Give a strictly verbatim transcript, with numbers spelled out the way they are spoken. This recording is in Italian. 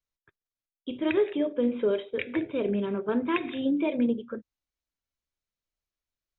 I prodotti open source determinano vantaggi in termini di